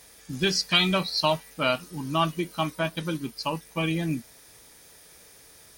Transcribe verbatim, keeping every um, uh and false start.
This kind of software would not be compatible with South Korean